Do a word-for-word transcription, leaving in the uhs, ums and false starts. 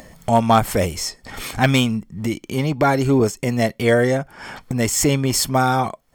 on my face. I mean, the, anybody who was in that area, when they see me smile,